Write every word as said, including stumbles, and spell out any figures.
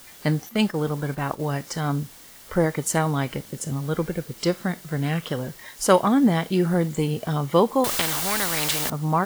and think a little bit about what um, prayer could sound like if it's in a little bit of a different vernacular. So on that, you heard the uh, vocal and horn arranging of Mark